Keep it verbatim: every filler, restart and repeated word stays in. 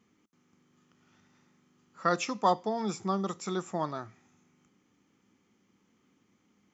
хочу пополнить номер телефона